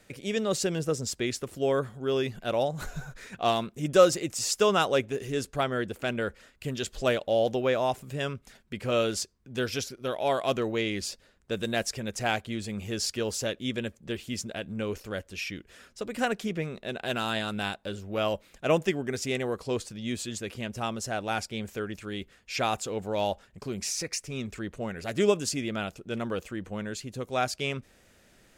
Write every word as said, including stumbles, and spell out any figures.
even though Simmons doesn't space the floor really at all, um, he does. It's still not like the, his primary defender can just play all the way off of him, because there's just there are other ways that the Nets can attack using his skill set, even if he's at no threat to shoot. So I'll be kind of keeping an, an eye on that as well. I don't think we're going to see anywhere close to the usage that Cam Thomas had last game, thirty-three shots overall, including sixteen three-pointers. I do love to see the amount of th- the number of three-pointers he took last game.